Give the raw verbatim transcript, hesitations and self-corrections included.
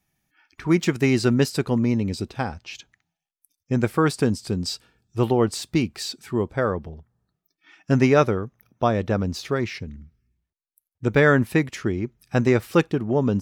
To each of these a mystical meaning is attached. In the first instance, the Lord speaks through a parable. In the other, by a demonstration. The barren fig tree and the afflicted woman